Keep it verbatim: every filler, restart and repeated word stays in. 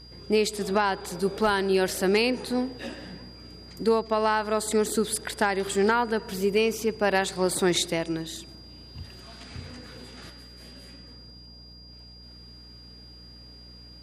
Neste debate do Plano e Orçamento, dou a palavra ao senhor Subsecretário Regional da Presidência para as Relações Externas.